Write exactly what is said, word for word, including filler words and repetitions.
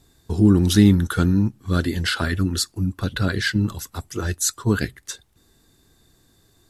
Erholung sehen können, war die Entscheidung des Unparteiischen auf Abseits korrekt.